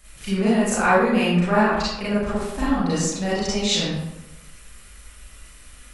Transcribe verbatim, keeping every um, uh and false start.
few minutes I remained wrapped in the profoundest meditation.